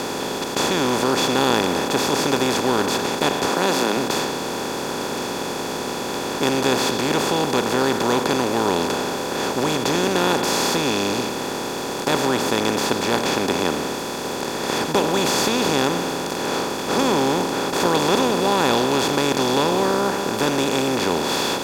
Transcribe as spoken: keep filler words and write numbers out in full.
two, verse nine. Just listen to these words. At present, in this beautiful but very broken world, we do not see everything in subjection to him. But we see him who, for a little while, was made lower than the angels